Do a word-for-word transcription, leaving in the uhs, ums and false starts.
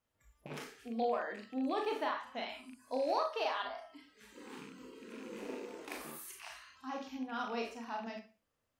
Lord, look at that thing. Look at it. I cannot wait to have my